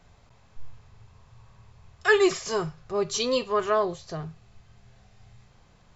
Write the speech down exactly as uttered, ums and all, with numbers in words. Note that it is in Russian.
алиса почини пожалуйста